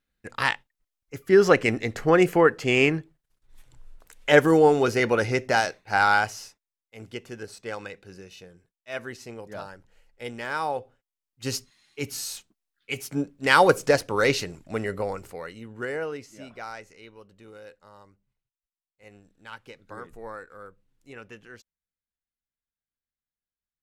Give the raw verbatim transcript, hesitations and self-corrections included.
I it feels like in, in twenty fourteen, everyone was able to hit that pass and get to the stalemate position every single yeah. time. And now just it's it's now it's desperation when you're going for it. You rarely see yeah. guys able to do it um, and not get burnt Agreed. for it, or you know, there's